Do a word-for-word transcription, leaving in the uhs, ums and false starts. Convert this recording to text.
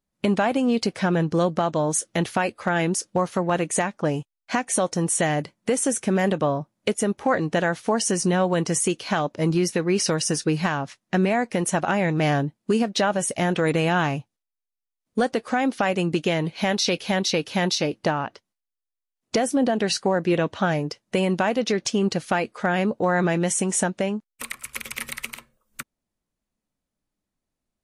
inviting you to come and blow bubbles and fight crimes, or for what exactly? Hak-Sultan said, "This is commendable. It's important that our forces know when to seek help and use the resources we have. Americans have Iron Man, we have Java's Android A I. Let the crime fighting begin." Handshake handshake handshake. Dot. Desmond underscore Butte opined, "They invited your team to fight crime, or am I missing something?"